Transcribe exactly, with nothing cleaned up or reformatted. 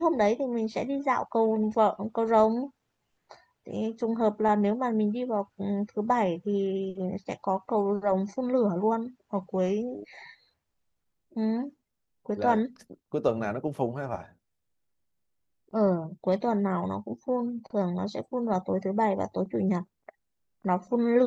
hôm đấy thì mình sẽ đi dạo cầu vợ cầu rồng. Thì trùng hợp là nếu mà mình đi vào ừ, thứ bảy thì sẽ có cầu rồng phun lửa luôn ở cuối ừ, cuối Là tuần. cuối tuần nào nó cũng phun hết phải? Ở cuối tuần nào nó cũng phun, thường nó sẽ phun vào tối thứ bảy và tối chủ nhật. Nó phun